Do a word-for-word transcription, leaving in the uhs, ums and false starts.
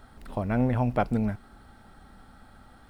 ขอนั่งในห้องแป๊บนึงนะ